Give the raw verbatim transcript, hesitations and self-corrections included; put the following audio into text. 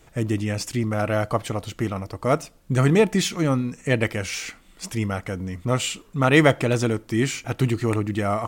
egy-egy ilyen streamerrel kapcsolatos pillanatokat. De hogy miért is olyan érdekes streamerkedni? Nos, már évekkel ezelőtt is, hát tudjuk jól, hogy ugye a